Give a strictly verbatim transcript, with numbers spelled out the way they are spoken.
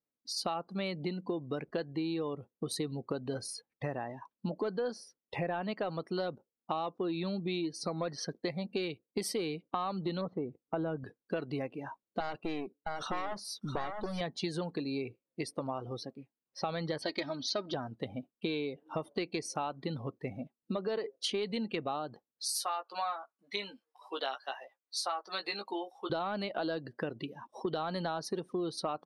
ساتویں دن کو برکت دی اور اسے مقدس ٹھہرایا۔ مقدس ٹھہرانے کا مطلب آپ یوں بھی سمجھ سکتے ہیں کہ اسے عام دنوں سے الگ کر دیا گیا تاکہ خاص باتوں یا چیزوں کے لیے استعمال ہو سکے۔ سامعین، جیسا کہ ہم سب جانتے ہیں کہ ہفتے کے سات دن ہوتے ہیں، مگر چھ دن کے بعد ساتواں دن خدا کا ہے۔ ساتویں دن کو خدا نے الگ کر دیا۔ خدا نے نہ صرف سات